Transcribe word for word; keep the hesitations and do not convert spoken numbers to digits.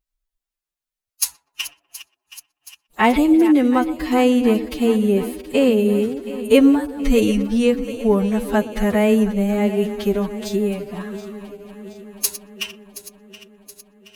Arĩmi nĩmakaire K F A ĩmateithie kuona bataraitha ya gĩkĩro kĩega.